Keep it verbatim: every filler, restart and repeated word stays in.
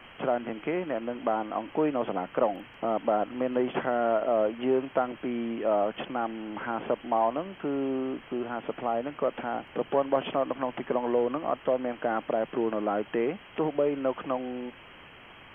tràn thêm kế nè nâng bàn ông quay nó sẽ là còng bạn bên đây cha dương tăng pi năm hà sập màu nó cứ cứ hà supply nó có thà tập quân bao nhiêu nó nông thị còng lô nó ở trong miền cà prai pru nó lại tế tu bay nó nông